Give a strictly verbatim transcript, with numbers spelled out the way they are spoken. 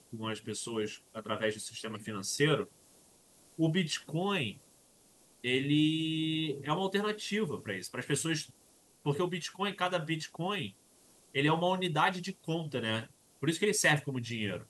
com as pessoas através do sistema financeiro, o Bitcoin ele é uma alternativa para isso, para as pessoas, porque o Bitcoin, cada Bitcoin, ele é uma unidade de conta, né? Por isso que ele serve como dinheiro.